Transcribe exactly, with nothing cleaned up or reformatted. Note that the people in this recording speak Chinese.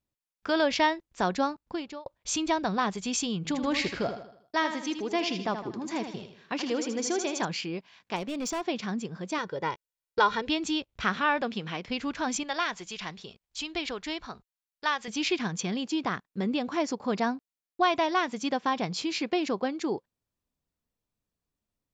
歌乐山、枣庄、贵州、新疆等辣子鸡吸引众多食客。辣子鸡不再是一道普通菜品，而是流行的休闲小食，改变着消费场景和价格带。老韩边鸡、塔哈尔等品牌推出创新的辣子鸡产品，均备受追捧。辣子鸡市场潜力巨大，门店快速扩张，外带辣子鸡的发展趋势备受关注。